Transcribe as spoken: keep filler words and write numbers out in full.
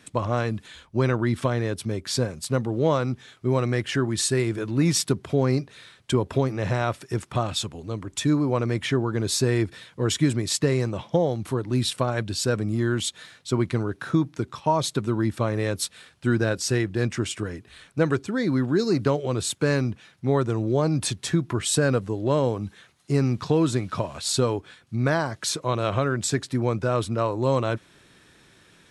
behind when a refinance makes sense. Number one, we want to make sure we save at least a point to a point and a half if possible. Number two, we want to make sure we're going to save, or excuse me, stay in the home for at least five to seven years so we can recoup the cost of the refinance through that saved interest rate. Number three, we really don't want to spend more than one to two percent of the loan in closing costs. So max on a one hundred sixty-one thousand dollars loan, I'd